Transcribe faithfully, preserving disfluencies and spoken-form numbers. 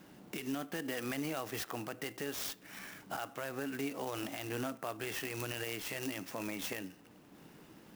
It noted that many of its competitors are privately owned and do not publish remuneration information.